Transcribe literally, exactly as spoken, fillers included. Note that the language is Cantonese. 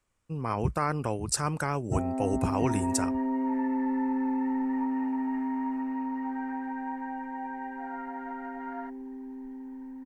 牡丹路參加緩步跑練習